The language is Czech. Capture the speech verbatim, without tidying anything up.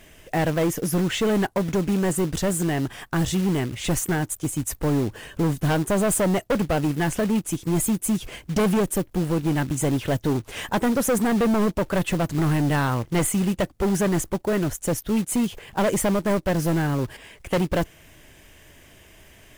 Airways zrušili na období mezi březnem a říjnem šestnáct tisíc spojů. Lufthansa zase neodbaví v následujících měsících devět set původně nabízených letů. A tento seznam by mohl pokračovat mnohem dál. Nesílí tak pouze nespokojenost cestujících, ale i samotného personálu, který pracuje